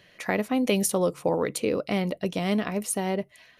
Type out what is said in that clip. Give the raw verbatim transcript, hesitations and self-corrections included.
Try to find things to look forward to. And again, I've said